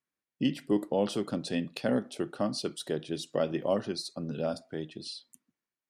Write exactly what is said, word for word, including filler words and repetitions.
Each book also contained character concept sketches by the artists on the last pages.